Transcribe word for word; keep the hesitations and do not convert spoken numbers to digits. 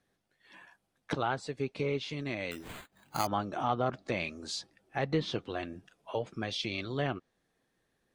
Classification is, among other things, a discipline of machine learning.